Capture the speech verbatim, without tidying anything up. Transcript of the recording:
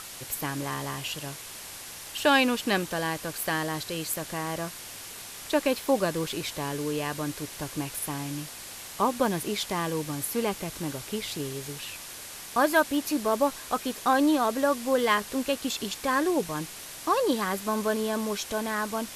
számlálásra. Sajnos nem találtak szállást éjszakára, csak egy fogadós istállójában tudtak megszállni. Abban az istállóban született meg a kis Jézus. Az a pici baba, akit annyi ablakból láttunk egy kis istállóban? Annyi házban van ilyen mostanában,